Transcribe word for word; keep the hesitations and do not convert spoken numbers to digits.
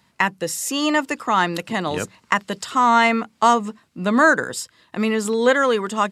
at the scene of the crime, the kennels, yep. at the time of the murders. I mean, it's literally we're talking